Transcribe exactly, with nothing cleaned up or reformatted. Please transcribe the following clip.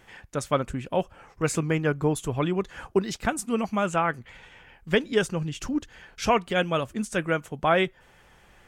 Das war natürlich auch WrestleMania Goes to Hollywood. Und ich kann es nur noch mal sagen, wenn ihr es noch nicht tut, schaut gerne mal auf Instagram vorbei.